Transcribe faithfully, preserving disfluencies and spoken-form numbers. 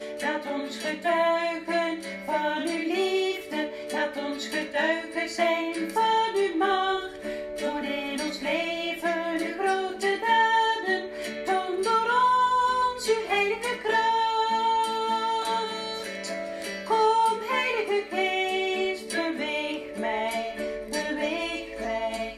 Laat ons getuigen van uw liefde, laat ons getuigen zijn van uw macht. Doe in ons leven de grote daden, toon door ons uw heilige kracht. Kom, Heilige Geest, beweeg mij, beweeg mij.